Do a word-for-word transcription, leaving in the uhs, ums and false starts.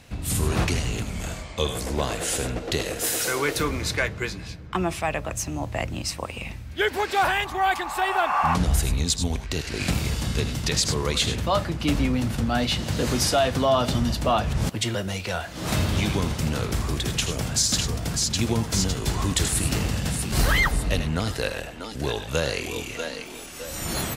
For a game of life and death. So we're talking escaped prisoners? I'm afraid I've got some more bad news for you. You put your hands where I can see them! Nothing is more deadly than desperation. If I could give you information that would save lives on this boat, would you let me go? You won't know who to trust. trust. You won't know who to fear. And neither will they.